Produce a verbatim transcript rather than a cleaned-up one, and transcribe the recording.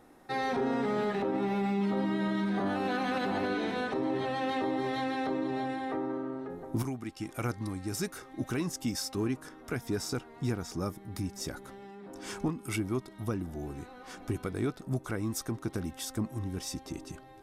В рубрике «Родной язык» украинский историк, профессор Ярослав Грицяк. Он живет во Львове, преподает в Украинском католическом университете.